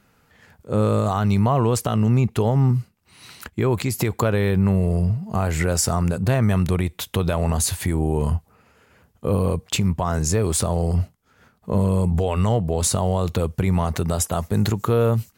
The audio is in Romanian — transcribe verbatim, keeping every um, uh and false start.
animalul ăsta numit om e o chestie cu care nu aș vrea să am. De-aia mi-am dorit totdeauna să fiu uh, cimpanzeu sau uh, bonobo sau altă primată de asta, pentru că